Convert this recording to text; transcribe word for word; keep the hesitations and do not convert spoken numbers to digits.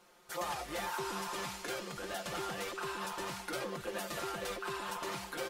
Club, yeah. Go look at that body. Go look at that body. Go.